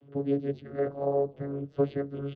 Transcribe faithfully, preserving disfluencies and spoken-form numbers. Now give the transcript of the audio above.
powiedzieć o tym, co się w